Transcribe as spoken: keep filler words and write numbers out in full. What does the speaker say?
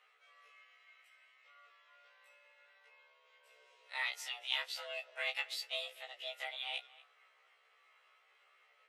Alright, so the absolute breakup speed for the P thirty-eight.